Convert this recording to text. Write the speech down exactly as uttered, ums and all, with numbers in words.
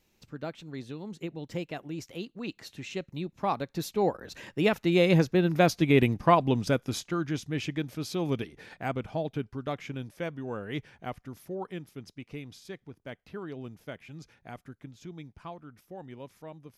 Production resumes, it will take at least eight weeks to ship new product to stores. The F D A has been investigating problems at the Sturgis, Michigan facility. Abbott halted production in February after four infants became sick with bacterial infections after consuming powdered formula from the